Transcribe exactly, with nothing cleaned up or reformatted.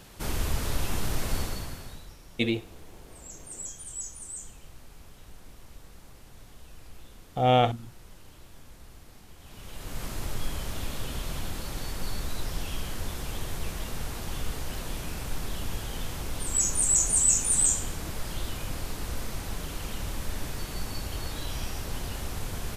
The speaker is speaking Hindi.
Maybe. Uh,